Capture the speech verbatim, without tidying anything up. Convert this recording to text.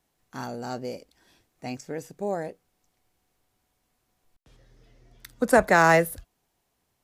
I love it. Thanks for the support. What's up, guys?